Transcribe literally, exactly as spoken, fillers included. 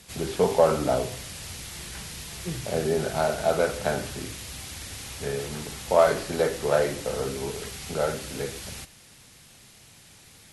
the so-called love, as in other countries. The boy select wife or girl select